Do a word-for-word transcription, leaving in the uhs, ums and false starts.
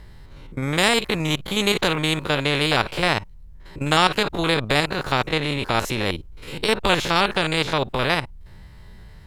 में इक निक्की नेही तरमीम करने लेई आखेआ ऐ, ना कि पूरे बैंक खाते दी निकासी लेई। एह् परेशान करने शा उप्पर ऐ।